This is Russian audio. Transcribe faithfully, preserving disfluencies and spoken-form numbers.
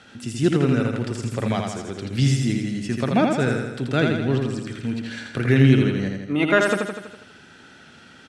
Автоматизированная работа с информацией. В этом везде, где есть информация, туда и можно запихнуть программирование. Мне кажется,